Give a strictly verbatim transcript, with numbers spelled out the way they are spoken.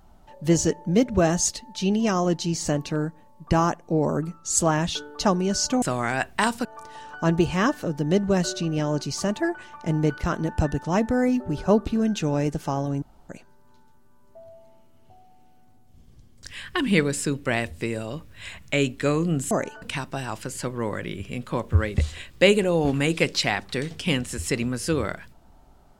Visit midwest genealogy center dot org slash tell me a story. Thora Alpha. On behalf of the Midwest Genealogy Center and Mid-Continent Public Library, we hope you enjoy the following story. I'm here with Sue Bradfield, a Golden Story Kappa Alpha Sorority Incorporated, Bega Omega Chapter, Kansas City, Missouri.